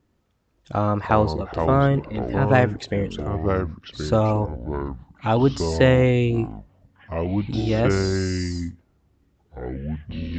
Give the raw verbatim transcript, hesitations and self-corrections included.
Um, how is love defined, and have I ever experienced love? So, I would say, I would yes. Say, I would